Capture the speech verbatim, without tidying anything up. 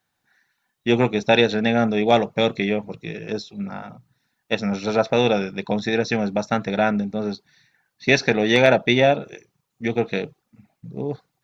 Yo creo que estarías renegando igual o peor que yo, porque es una, es una raspadura de, de consideración, es bastante grande. Entonces, si es que lo llegara a pillar, eh, yo creo que uf,